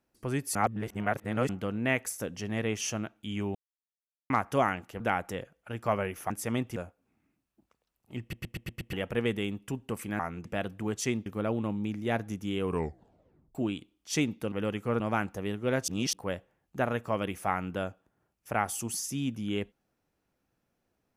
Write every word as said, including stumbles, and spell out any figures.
posizionabile nell'orizzonto Next Generation E U, chiamato anche date recovery finanziamenti. Il P P P prevede in tutto finanziamenti per duecento virgola uno miliardi di euro, cui centonovanta virgola cinque dal Recovery Fund, fra sussidi e